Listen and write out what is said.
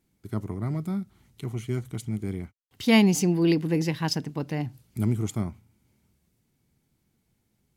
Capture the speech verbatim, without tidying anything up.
προγράμματα και αφοσιώθηκα στην εταιρεία. Ποια είναι η συμβουλή που δεν ξεχάσατε ποτέ? Να μην χρωστάω.